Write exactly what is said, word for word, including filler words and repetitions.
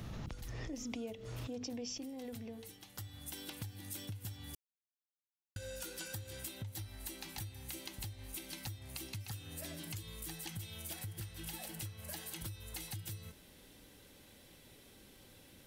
Сбер, я тебя сильно люблю.